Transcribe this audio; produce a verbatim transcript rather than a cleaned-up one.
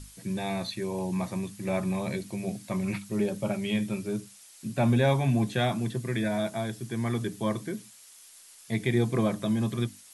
gimnasio, masa muscular, ¿no? Es como también una prioridad para mí, entonces también le hago mucha, mucha prioridad a este tema de los deportes. He querido probar también otros deportes